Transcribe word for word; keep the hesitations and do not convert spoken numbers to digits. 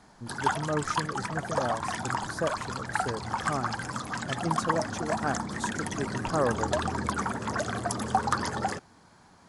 With motion is nothing else than a perception of a certain kind, an intellectual act strictly comparable